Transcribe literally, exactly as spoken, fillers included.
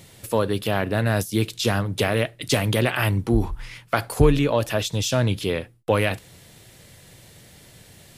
استفاده کردن از یک جنگل جنگل انبوه و کلی آتش نشانی که باید